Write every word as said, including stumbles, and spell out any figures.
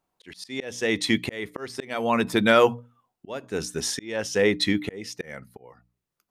C S A two K. First thing I wanted to know, what does the C S A two K stand for?